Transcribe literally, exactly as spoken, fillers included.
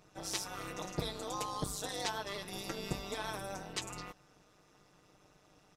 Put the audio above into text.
Aunque no sea de día.